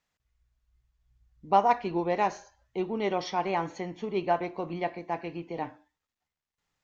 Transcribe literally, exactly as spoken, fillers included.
Badakigu, beraz, egunero sarean zentzurik gabeko bilaketak egitera.